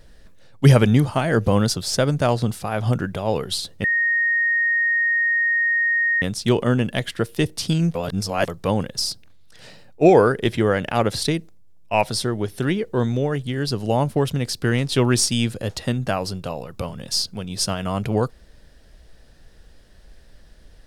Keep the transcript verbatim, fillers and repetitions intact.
We have a new hire bonus of seven thousand five hundred dollars. You'll earn an extra fifteen dollars bonus. Or if you are an out-of-state officer with three or more years of law enforcement experience, you'll receive a ten thousand dollars bonus when you sign on to work.